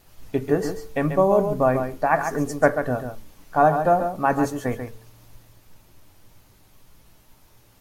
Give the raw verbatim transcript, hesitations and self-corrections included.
It is empowered by tax inspector, collector, magistrate.